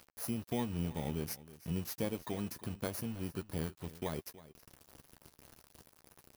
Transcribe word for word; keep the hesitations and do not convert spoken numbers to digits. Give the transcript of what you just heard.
She informed me of all this, and instead of going to confession, we prepared for flight.